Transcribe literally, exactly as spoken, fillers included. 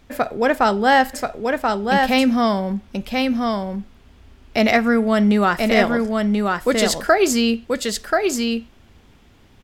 If I, what if I left? What if I left? And came home and came home, and everyone knew I failed. And everyone knew I failed. Which is crazy. Which is crazy.